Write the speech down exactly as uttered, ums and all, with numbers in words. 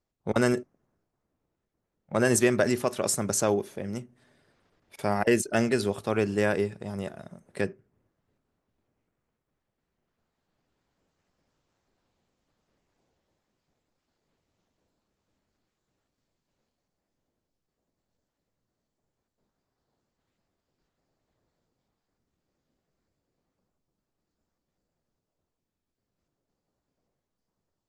وانا وانا نسبيا بقالي فتره اصلا بسوف، فاهمني؟ فعايز انجز واختار اللي هي ايه يعني كده.